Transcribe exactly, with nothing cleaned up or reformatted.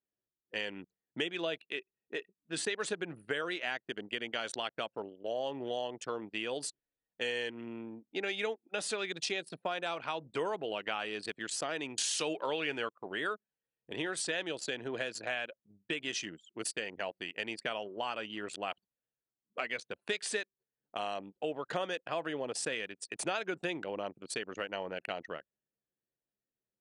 And maybe like it, it, the Sabres have been very active in getting guys locked up for long, long-term deals. And, you know, you don't necessarily get a chance to find out how durable a guy is if you're signing so early in their career. And here's Samuelsson, who has had big issues with staying healthy, and he's got a lot of years left, I guess, to fix it, um, overcome it, however you want to say it. It's it's not a good thing going on for the Sabres right now in that contract.